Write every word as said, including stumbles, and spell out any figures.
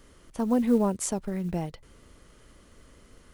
Someone who wants supper in bed.